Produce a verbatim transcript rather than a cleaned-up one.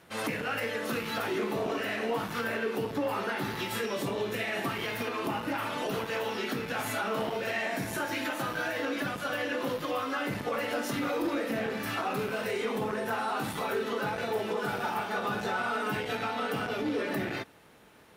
つけられてついた予防で忘れることはない。いつもそうで最悪のパターン表を見下さろうで差し重なれの乱されることはない。俺たちは飢えてる油で汚れたアスファルトだがここだが墓場じゃない仲間など飢えてる。